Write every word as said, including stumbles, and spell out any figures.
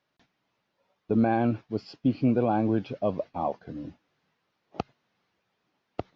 The man was speaking the language of alchemy.